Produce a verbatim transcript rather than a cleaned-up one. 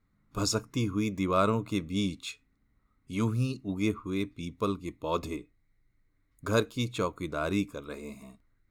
भसकती हुई दीवारों के बीच यूं ही उगे हुए पीपल के पौधे घर की चौकीदारी कर रहे हैं।